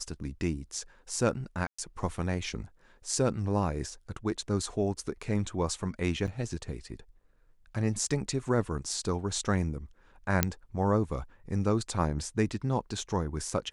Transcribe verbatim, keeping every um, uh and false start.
dastardly deeds, certain acts of profanation, certain lies at which those hordes that came to us from Asia hesitated. An instinctive reverence still restrained them, and, moreover, in those times they did not destroy with such